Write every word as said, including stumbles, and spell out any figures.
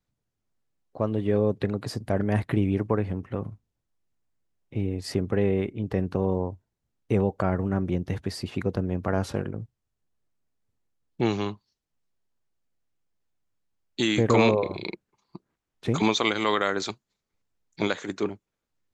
Cuando yo tengo que sentarme a escribir, por ejemplo, eh, siempre intento evocar un ambiente específico también para hacerlo. Ujú. ¿Y cómo, Pero, ¿sí? cómo sueles lograr eso en la escritura?